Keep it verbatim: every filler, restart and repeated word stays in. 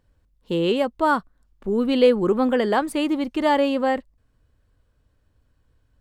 ஏயப்பா, பூவிலே உருவங்களெல்லாம் செய்து விற்கிறாரே இவர்!